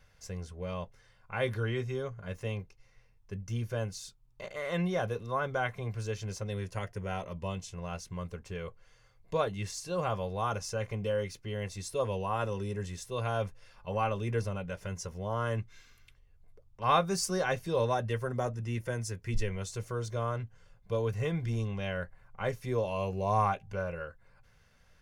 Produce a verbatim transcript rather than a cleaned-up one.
things well. I agree with you. I think the defense, and yeah, the linebacking position is something we've talked about a bunch in the last month or two. But you still have a lot of secondary experience. You still have a lot of leaders. You still have a lot of leaders on that defensive line. Obviously, I feel a lot different about the defense if P J Mustipher's gone. But with him being there, I feel a lot better.